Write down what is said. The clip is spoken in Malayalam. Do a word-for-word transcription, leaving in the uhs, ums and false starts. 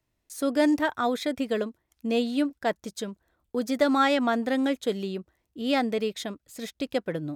സുഗന്ധ ഔഷധികളും നെയ്യും കത്തിച്ചും ഉചിതമായ മന്ത്രങ്ങൾ ചൊല്ലിയും ഈ അന്തരീക്ഷം സൃഷ്ടിക്കപ്പെടുന്നു.